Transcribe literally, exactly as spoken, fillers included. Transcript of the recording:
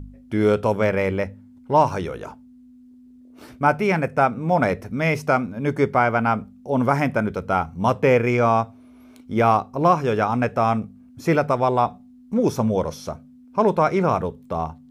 työtovereille lahjoja. Mä tiedän, että monet meistä nykypäivänä on vähentänyt tätä materiaa ja lahjoja annetaan sillä tavalla muussa muodossa. Halutaan ilahduttaa